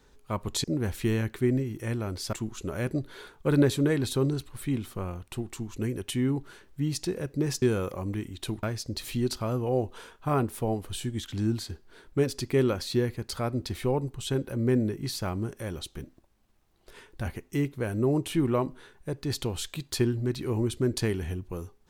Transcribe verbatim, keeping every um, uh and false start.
rapporteringen hver fjerde kvinde i alderen to tusind og atten, og den nationale sundhedsprofil fra to tusind og enogtyve viste, at næsten om det i seksten til fireogtredive år har en form for psykisk lidelse, mens det gælder ca. tretten til fjorten procent af mændene i samme aldersspænd. Der kan ikke være nogen tvivl om, at det står skidt til med de unges mentale helbred.